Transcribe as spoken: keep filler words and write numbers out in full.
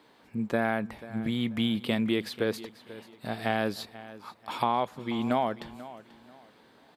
that V B can be expressed uh, as half V naught